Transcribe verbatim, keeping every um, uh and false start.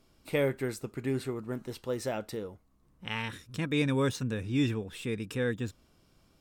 characters the producer would rent this place out to. Ah, can't be any worse than the usual shady characters.